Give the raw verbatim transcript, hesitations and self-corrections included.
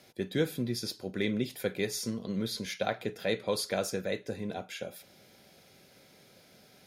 Wir dürfen dieses Problem nicht vergessen und müssen starke Treibhausgase weiterhin abschaffen.